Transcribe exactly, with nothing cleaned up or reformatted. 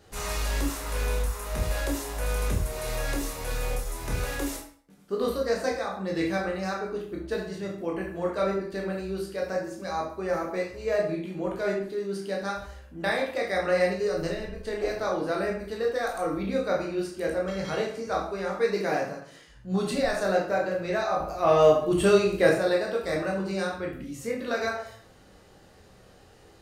तो दोस्तों जैसा कि आपने देखा मैंने यहाँ पे कुछ पिक्चर जिसमें पोर्ट्रेट मोड का भी पिक्चर मैंने यूज़ किया था, जिसमें आपको यहाँ पे ए आई ब्यूटी मोड का भी पिक्चर यूज़ किया था, नाइट का कैमरा यानी कि अंधेरे में पिक्चर लिया था, उजाले में पिक्चर लिया था और वीडियो का भी यूज़ किया था। मैंने हर एक चीज़ आपको यहाँ पे दिखाया था। मुझे ऐसा लगता है अगर मेरा अब पूछोगे कैसा लगा तो कैमरा मुझे यहाँ पे डिसेंट लगा।